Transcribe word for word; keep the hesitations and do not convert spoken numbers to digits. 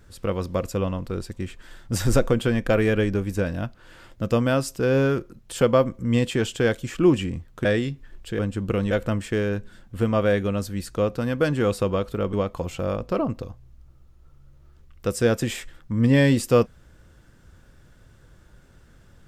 sprawa z Barceloną to jest jakieś zakończenie kariery i do widzenia. Natomiast y, trzeba mieć jeszcze jakichś ludzi. Klej, czy będzie bronił, jak tam się wymawia jego nazwisko, to nie będzie osoba, która była kosza Toronto. Tacy jacyś mniej istotni.